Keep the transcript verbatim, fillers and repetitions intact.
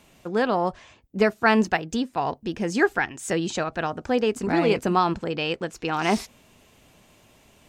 little, they're friends by default because you're friends. So you show up at all the play dates, and right. really it's a mom play date, let's be honest.